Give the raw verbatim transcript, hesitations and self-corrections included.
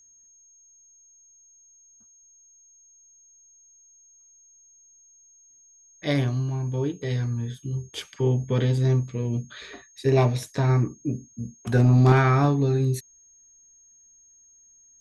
É uma boa ideia mesmo. Tipo, por exemplo, sei lá, você está dando uma aula em